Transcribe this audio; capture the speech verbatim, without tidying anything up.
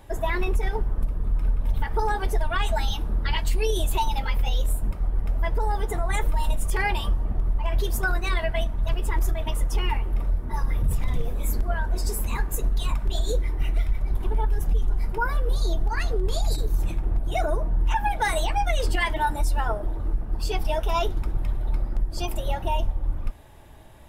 goes down into. If I pull over to the right lane, I got trees hanging in my face. If I pull over to the left lane, it's turning. I gotta keep slowing down everybody every time somebody makes a turn. Oh, I tell you, this world is just out to get me. Look at those people. Why me? Why me? You? Everybody. Everybody's driving on this road. Shifty, okay? Shifty, okay?